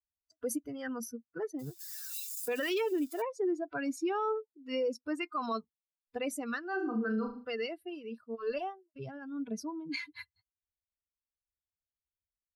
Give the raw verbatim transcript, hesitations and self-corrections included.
pues sí teníamos su clase, ¿no? Pero ella literal se desapareció. Después de como tres semanas nos mandó un P D F y dijo, lean y hagan un resumen.